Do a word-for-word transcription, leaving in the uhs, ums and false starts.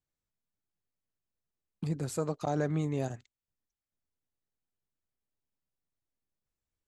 ايه ده؟ صدق على مين يعني؟